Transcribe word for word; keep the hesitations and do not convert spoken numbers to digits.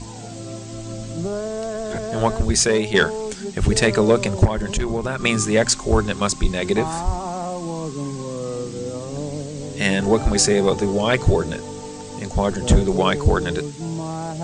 And what can we say here? If we take a look in quadrant two, well, that means the x-coordinate must be negative. And what can we say about the y-coordinate? In quadrant two, the y-coordinate